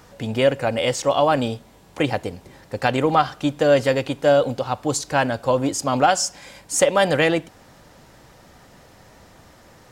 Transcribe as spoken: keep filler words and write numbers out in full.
pinggir kerana Astro Awani prihatin. Kekal di rumah, kita jaga kita untuk hapuskan COVID sembilan belas. Segmen realiti